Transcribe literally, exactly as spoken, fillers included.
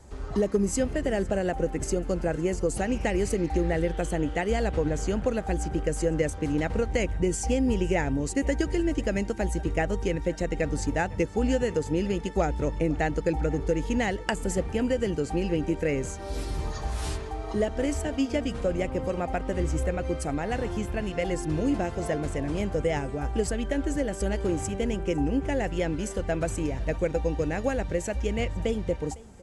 La Comisión Federal para la Protección contra Riesgos Sanitarios emitió una alerta sanitaria a la población por la falsificación de aspirina Protec de cien miligramos. Detalló que el medicamento falsificado tiene fecha de caducidad de julio de dos mil veinticuatro, en tanto que el producto original hasta septiembre del dos mil veintitrés. La presa Villa Victoria, que forma parte del sistema Cutzamala, registra niveles muy bajos de almacenamiento de agua. Los habitantes de la zona coinciden en que nunca la habían visto tan vacía. De acuerdo con Conagua, la presa tiene veinte por ciento.